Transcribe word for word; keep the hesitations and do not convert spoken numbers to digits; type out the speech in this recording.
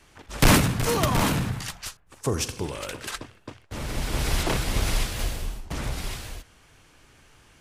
First blood.